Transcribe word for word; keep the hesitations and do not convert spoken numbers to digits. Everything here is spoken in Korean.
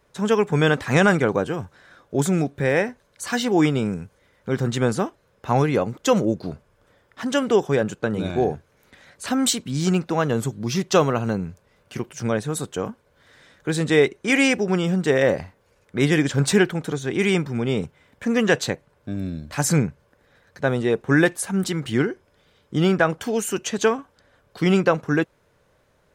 성적을 보면은 당연한 결과죠. 오 승 무패에 사십오 이닝을 던지면서 방어율이 영 점 오구. 한 점도 거의 안 줬다는 네. 얘기고 삼십이 이닝 동안 연속 무실점을 하는 기록도 중간에 세웠었죠. 그래서 이제 일 위 부문이 현재 메이저리그 전체를 통틀어서 일 위인 부문이 평균 자책, 음. 다승, 그다음에 이제 볼넷 삼진 비율, 이닝당 투구수 최저, 구 이닝당 볼넷